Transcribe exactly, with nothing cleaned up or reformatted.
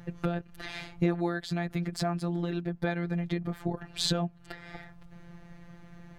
but it works, and I think it sounds a little bit better than it did before. So